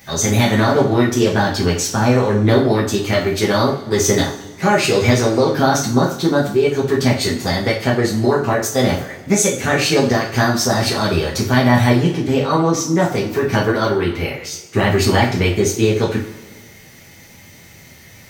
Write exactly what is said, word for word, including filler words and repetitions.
and have an auto warranty about to expire or no warranty coverage at all? Listen up. CarShield has a low-cost month-to-month vehicle protection plan that covers more parts than ever. Visit carshield dot com slash audio to find out how you can pay almost nothing for covered auto repairs. Drivers who activate this vehicle